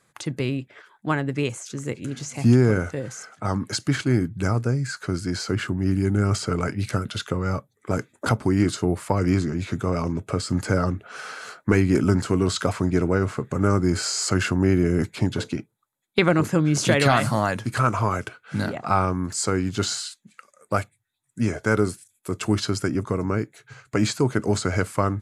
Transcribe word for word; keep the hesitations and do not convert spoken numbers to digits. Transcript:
to be one of the best? Is that you just have yeah. to put it first? Um, especially nowadays because there's social media now. So like you can't just go out. Like a couple of years or five years ago, you could go out on the piss in town, maybe get into a little scuffle and get away with it. But now there's social media. You can't just get... Everyone will film you straight away. You can't hide. You can't hide. No. Yeah. Um, so you just, like, yeah, that is the choices that you've got to make. But you still can also have fun.